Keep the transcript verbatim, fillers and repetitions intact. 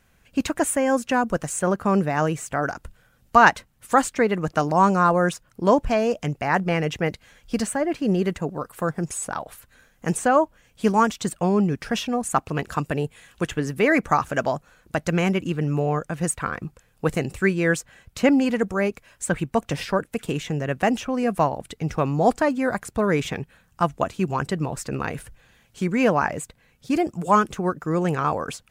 He took a sales job with a Silicon Valley startup. But, frustrated with the long hours, low pay, and bad management, he decided he needed to work for himself. And so, he launched his own nutritional supplement company, which was very profitable, but demanded even more of his time. Within three years, Tim needed a break, so he booked a short vacation that eventually evolved into a multi-year exploration of what he wanted most in life. He realized he didn't want to work grueling hours